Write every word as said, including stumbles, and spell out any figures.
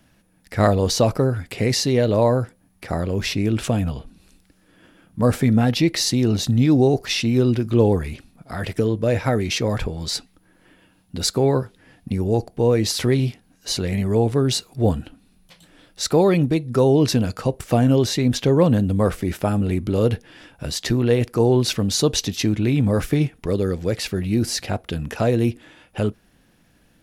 Carlow Soccer, K C L R, Carlow Shield Final. Murphy Magic seals New Oak Shield glory. Article by Harry Shorthose. The score, New Oak Boys three, Slaney Rovers one. Scoring big goals in a cup final seems to run in the Murphy family blood, as two late goals from substitute Lee Murphy, brother of Wexford Youth's captain Kiley, helped